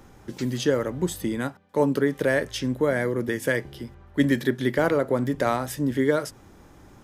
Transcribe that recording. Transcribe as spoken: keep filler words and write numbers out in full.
quindici euro a bustina contro i tre cinque euro dei secchi. Quindi triplicare la quantità significa